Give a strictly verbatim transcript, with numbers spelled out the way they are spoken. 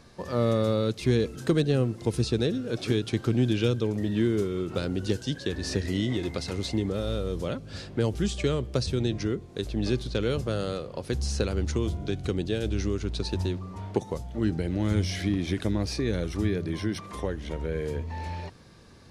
Euh, tu es comédien professionnel, tu es, tu es connu déjà dans le milieu euh, bah, médiatique, il y a des séries, il y a des passages au cinéma, euh, voilà. Mais en plus, tu es un passionné de jeu. Et tu me disais tout à l'heure, bah, en fait, c'est la même chose d'être comédien et de jouer aux jeux de société. Pourquoi ? Oui, ben moi, je suis, j'ai commencé à jouer à des jeux, je crois que j'avais